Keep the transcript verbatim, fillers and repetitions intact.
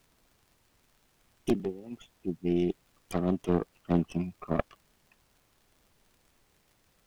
It belongs to the Toronto Fencing Club.